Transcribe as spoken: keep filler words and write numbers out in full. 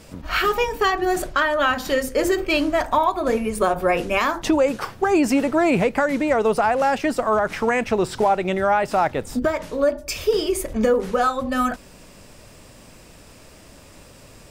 Having fabulous eyelashes is a thing that all the ladies love right now. To a crazy degree. Hey Cardi B, are those eyelashes or are tarantulas squatting in your eye sockets? But Latisse, the well-known